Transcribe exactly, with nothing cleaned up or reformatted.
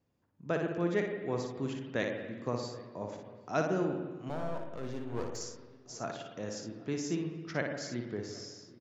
But the project was pushed back because of other more urgent works, such as replacing track sleepers.